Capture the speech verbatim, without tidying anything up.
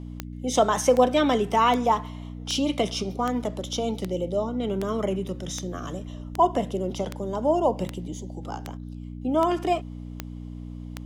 Insomma, se guardiamo all'Italia, circa il cinquanta per cento delle donne non ha un reddito personale, o perché non cerca un lavoro o perché è disoccupata. Inoltre,